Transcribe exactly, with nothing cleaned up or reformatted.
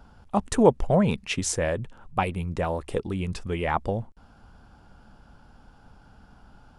"Up to a point," she said, biting delicately into the apple.